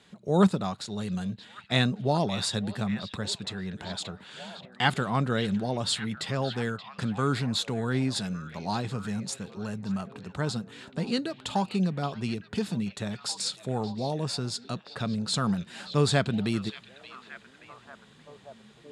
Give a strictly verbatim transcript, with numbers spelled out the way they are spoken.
Orthodox layman, and Wallace had become a Presbyterian pastor. After Andre and Wallace retell their conversion stories and the life events that led them up to the present, they end up talking about the Epiphany texts for Wallace's upcoming sermon. Those happen to be the